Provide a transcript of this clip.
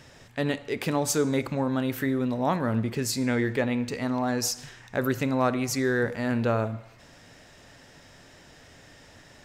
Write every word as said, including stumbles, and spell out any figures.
And it can also make more money for you in the long run because, you know, you're getting to analyze everything a lot easier and uh,